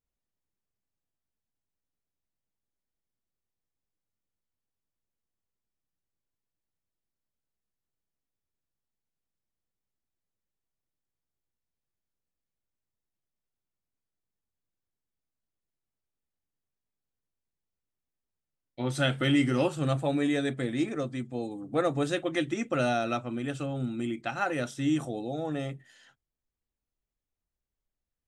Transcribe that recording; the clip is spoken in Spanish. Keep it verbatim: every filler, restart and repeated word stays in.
O sea, es peligroso, una familia de peligro, tipo, bueno, puede ser cualquier tipo, la, la familia son militares, así, jodones.